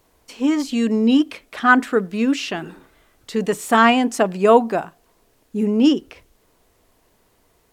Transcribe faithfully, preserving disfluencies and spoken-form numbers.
His unique contribution to the science of yoga, unique.